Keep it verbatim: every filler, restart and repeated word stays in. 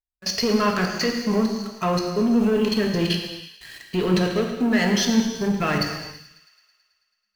Das Thema Rassismus aus ungewöhnlicher Sicht. Die unterdrückten Menschen sind weiß.